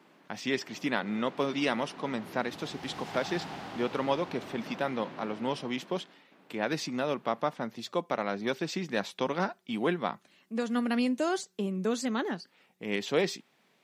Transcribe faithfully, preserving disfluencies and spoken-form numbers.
Así es, Cristina, no podíamos comenzar estos episcopases de otro modo que felicitando a los nuevos obispos que ha designado el Papa Francisco para las diócesis de Astorga y Huelva. Dos nombramientos en dos semanas. Eso es.